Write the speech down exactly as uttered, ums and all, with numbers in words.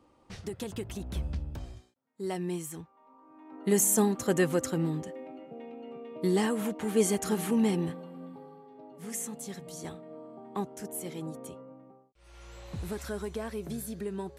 De quelques clics. La maison. Le centre de votre monde. Là où vous pouvez être vous-même. Vous sentir bien, en toute sérénité. Votre regard est visiblement